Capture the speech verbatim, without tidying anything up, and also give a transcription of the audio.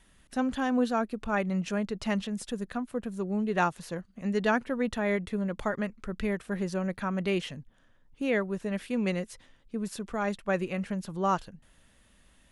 Some time was occupied in joint attentions to the comfort of the wounded officer, and the doctor retired to an apartment prepared for his own accommodation. Here, within a few minutes, he was surprised by the entrance of Lawton.